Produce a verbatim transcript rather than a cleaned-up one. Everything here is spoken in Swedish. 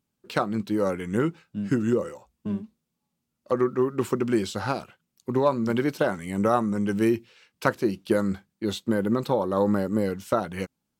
kan inte göra det nu. Mm. Hur gör jag? Mm. Ja, då, då, då får det bli så här. Och då använder vi träningen, då använder vi taktiken just med det mentala och med, med färdighet.